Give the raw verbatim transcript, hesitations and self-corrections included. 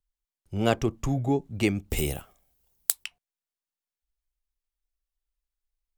Ng'ato tugo gi mpira.